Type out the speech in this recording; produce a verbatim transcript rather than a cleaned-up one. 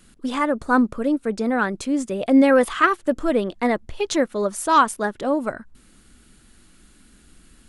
We had a plum pudding for dinner on Tuesday, and there was half the pudding and a pitcher full of sauce left over.